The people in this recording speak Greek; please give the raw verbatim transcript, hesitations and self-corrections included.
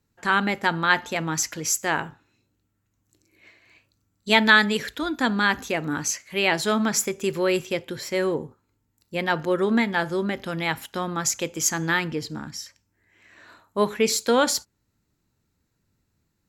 κρατάμε τα μάτια μας κλειστά. Για να ανοιχτούν τα μάτια μας χρειαζόμαστε τη βοήθεια του Θεού, για να μπορούμε να δούμε τον εαυτό μας και τις ανάγκες μας. Ο Χριστός